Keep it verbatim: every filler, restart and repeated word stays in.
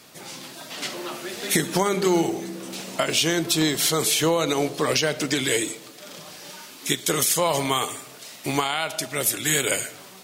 que quando a gente sanciona um projeto de lei que transforma uma arte brasileira